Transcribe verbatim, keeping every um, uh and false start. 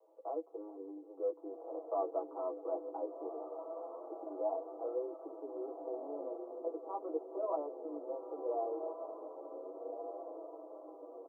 iTunes, you can go to tennisballs.com slash iTunes to do that. I really appreciate you listening in. At the top of the show, I actually mentioned that I